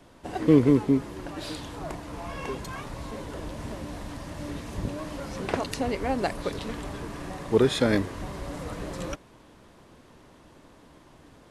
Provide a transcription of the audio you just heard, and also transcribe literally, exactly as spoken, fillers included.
So you can't turn it round that quickly. What a shame.